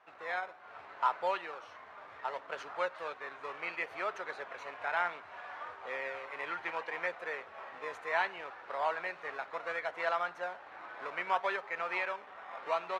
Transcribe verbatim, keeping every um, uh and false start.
Plantear apoyos a los presupuestos del dos mil dieciocho que se presentarán eh, en el último trimestre de este año, probablemente en las Cortes de Castilla-La Mancha, los mismos apoyos que no dieron cuando